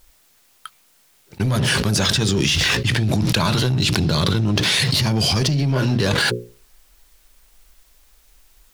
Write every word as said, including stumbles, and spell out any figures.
Man, man sagt ja so, ich, ich bin gut da drin, ich bin da drin und ich habe heute jemanden, der